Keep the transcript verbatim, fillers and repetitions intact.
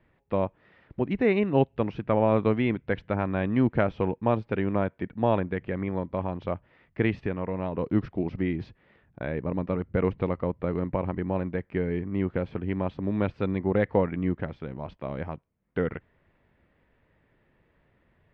Mutta itse en ottanut sitä, vaan laitoin viimitteeksi tähän näin Newcastle, Manchester United, maalintekijä milloin tahansa, Cristiano Ronaldo yksi kuusi viisi. Ei varmaan tarvitse perustella kautta joku parhaimpi maalintekijöitä Newcastle himassa. Mun mielestä sen niinku rekordi Newcastlen vastaan on ihan tör.